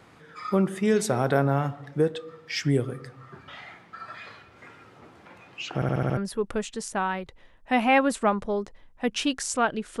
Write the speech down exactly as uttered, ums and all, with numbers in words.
und viel Sadhana wird schwierig. Her arms were pushed aside, her hair was rumpled, her cheeks slightly flushed.